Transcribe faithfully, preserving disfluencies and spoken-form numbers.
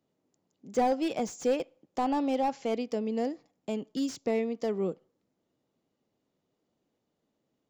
Dalvey Estate, Tanah Merah Ferry Terminal and East Perimeter Road